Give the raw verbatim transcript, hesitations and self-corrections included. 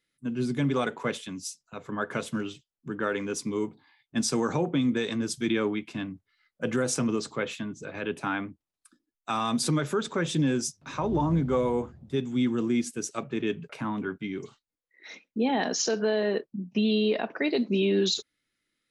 Now, there's going to be a lot of questions uh, from our customers regarding this move. And so we're hoping that in this video, we can address some of those questions ahead of time. Um, so my first question is, how long ago did we release this updated calendar view? Yeah, so the, the upgraded views